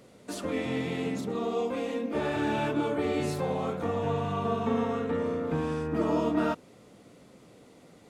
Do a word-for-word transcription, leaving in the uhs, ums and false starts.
Winds blowing memories forgone.